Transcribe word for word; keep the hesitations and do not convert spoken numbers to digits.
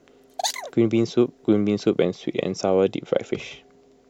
Green Bean Soup Green Bean Soup and Sweet and Sour Deep Fried Fish